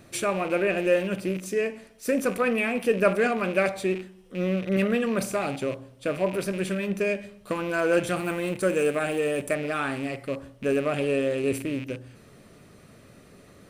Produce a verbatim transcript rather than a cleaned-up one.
riusciamo ad avere delle notizie senza poi neanche davvero mandarci nemmeno un messaggio, cioè proprio semplicemente con l'aggiornamento delle varie timeline, ecco, delle varie feed.